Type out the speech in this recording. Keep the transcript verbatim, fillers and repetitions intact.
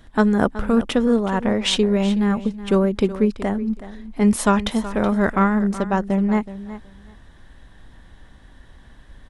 On the approach of the latter, she ran out with joy to greet them, and sought to throw her arms about their neck.